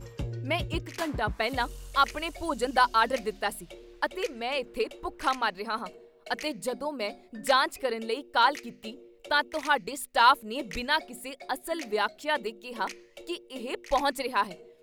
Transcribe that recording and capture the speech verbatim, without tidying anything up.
ਮੈਂ ਇੱਕ ਘੰਟਾ ਪਹਿਲਾਂ ਆਪਣੇ ਭੋਜਨ ਦਾ ਆਰਡਰ ਦਿੱਤਾ ਸੀ, ਅਤੇ ਮੈਂ ਇੱਥੇ ਭੁੱਖਾ ਮਰ ਰਿਹਾ ਹਾਂ। ਅਤੇ ਜਦੋਂ ਮੈਂ ਜਾਂਚ ਕਰਨ ਲਈ ਕਾਲ ਕੀਤੀ, ਤਾਂ ਤੁਹਾਡੇ ਸਟਾਫ ਨੇ ਬਿਨਾਂ ਕਿਸੇ ਅਸਲ ਵਿਆਖਿਆ ਦੇ ਕਿਹਾ ਕੀ ਇਹ ਪਹੁੰਚ ਰਿਹਾ ਹੈ।